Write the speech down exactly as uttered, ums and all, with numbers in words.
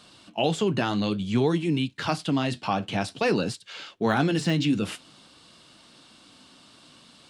Also download your unique customized podcast playlist where I'm going to send you the